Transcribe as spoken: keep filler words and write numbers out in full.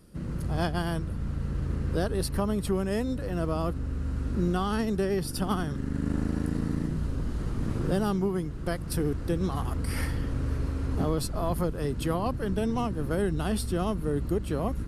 And that is coming to an end in about nine days time. Then I'm moving back to Denmark. I was offered a job in Denmark, a very nice job, very good job.